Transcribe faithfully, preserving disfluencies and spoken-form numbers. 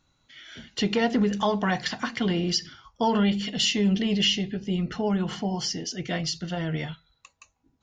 Together with Albrecht Achilles, Ulrich assumed leadership of the imperial forces against Bavaria.